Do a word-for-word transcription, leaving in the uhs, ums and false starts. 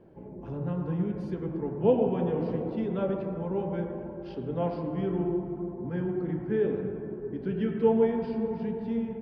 Але нам даються випробовування в житті, навіть хвороби, щоб нашу віру ми укріпили. І тоді в тому іншому житті